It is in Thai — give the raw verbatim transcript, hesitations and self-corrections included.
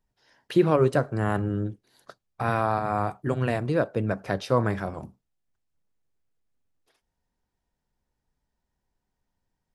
พี่พอรู้จักงานอ่าโรงแรมที่แบบเป็นแบบ casual ไหมครับผม